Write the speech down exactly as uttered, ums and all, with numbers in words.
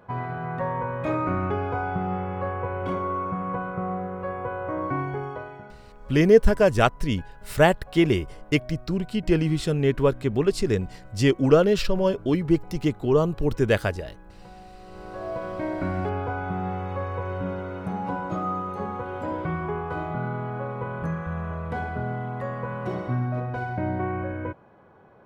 প্লেনে থাকা যাত্রী ফ্র্যাট কেলে একটি তুর্কি টেলিভিশন নেটওয়ার্ককে বলেছিলেন যে উড়ানের সময় ওই ব্যক্তিকে কোরআন পড়তে দেখা যায়।